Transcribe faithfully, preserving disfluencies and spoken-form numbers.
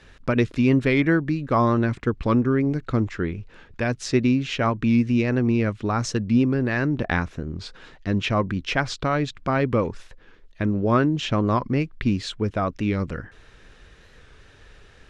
But if the invader be gone after plundering the country, that city shall be the enemy of Lacedaemon and Athens, and shall be chastised by both, and one shall not make peace without the other.